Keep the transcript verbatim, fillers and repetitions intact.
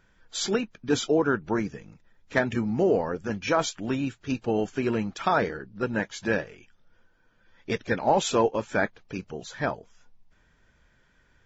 Sleep-disordered breathing can do more than just leave people feeling tired the next day. It can also affect people's health.